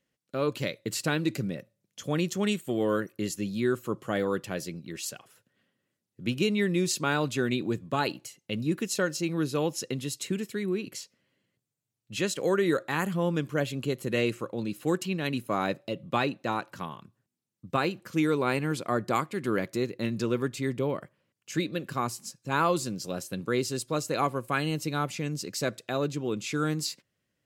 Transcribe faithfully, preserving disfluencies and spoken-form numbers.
Okay, it's time to commit. twenty twenty-four is the year for prioritizing yourself. Begin your new smile journey with Byte, and you could start seeing results in just two to three weeks. Just order your at-home impression kit today for only fourteen ninety-five at byte dot com. Byte clear liners are doctor-directed and delivered to your door. Treatment costs thousands less than braces, plus they offer financing options, accept eligible insurance.